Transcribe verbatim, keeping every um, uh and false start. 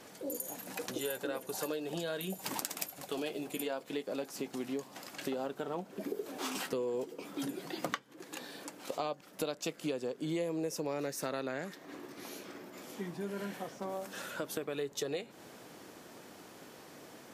ये अगर आपको समझ नहीं आ रही तो मैं इनके लिए आपके लिए एक अलग से एक वीडियो तैयार कर रहा हूँ, तो, तो आप ज़रा चेक किया जाए। ये हमने सामान आज सारा लाया है। सबसे पहले चने,